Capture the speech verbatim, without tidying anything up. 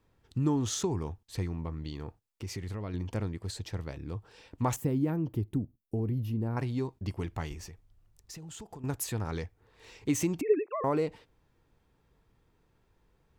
non solo sei un bambino che si ritrova all'interno di questo cervello, ma sei anche tu originario di quel paese. Sei un suo connazionale. E sentire le parole